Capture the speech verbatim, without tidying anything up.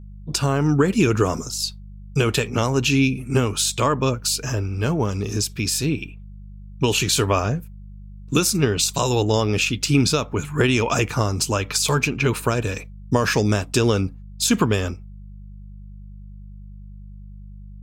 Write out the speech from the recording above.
old-time radio dramas. No technology, no Starbucks, and no one is P C. Will she survive? Listeners follow along as she teams up with radio icons like Sergeant Joe Friday, Marshal Matt Dillon, Superman,